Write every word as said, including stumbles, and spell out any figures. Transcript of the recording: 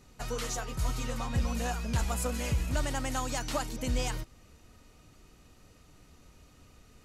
J'arrive tranquillement mais mon heure n'a pas sonné. Non mais non mais non, y'a quoi qui t'énerve?